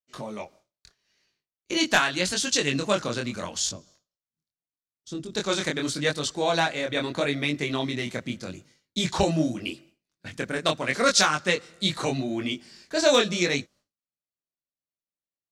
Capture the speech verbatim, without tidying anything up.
Eccolo. In Italia sta succedendo qualcosa di grosso. Sono tutte cose che abbiamo studiato a scuola e abbiamo ancora in mente i nomi dei capitoli. I comuni. Dopo le crociate, i comuni. Cosa vuol dire?